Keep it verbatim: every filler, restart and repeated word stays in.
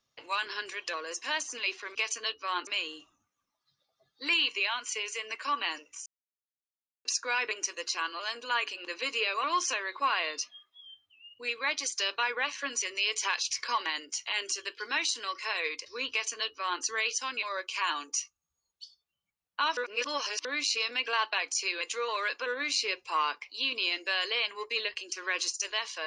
one hundred dollars personally from Get an Advance Me. Leave the answers in the comments. Subscribing to the channel and liking the video are also required. We register by reference in the attached comment. Enter the promotional code. We get an advance rate on your account. After Borussia Mönchengladbach to a draw at Borussia Park, Union Berlin will be looking to register their first